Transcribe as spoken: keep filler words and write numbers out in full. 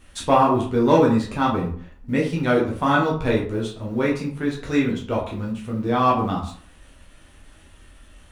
Spark was below in his cabin, making out the final papers and waiting for his clearance documents from the harbour master.